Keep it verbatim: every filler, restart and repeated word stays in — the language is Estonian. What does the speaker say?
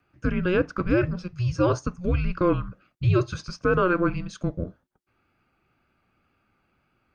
Diktatorina jätkab järgmised viis aastat Volli Kalm, nii otsustas tänane valimiskogu.